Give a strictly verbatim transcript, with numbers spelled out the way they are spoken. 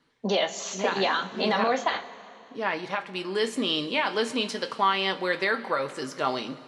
Yes. Yeah. Yeah. In a more sense. Yeah, you'd have to be listening. Yeah, listening to the client where their growth is going.